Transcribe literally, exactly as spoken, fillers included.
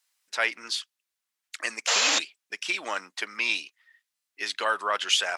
Titans. And the key, the key one to me is guard Roger Sapp.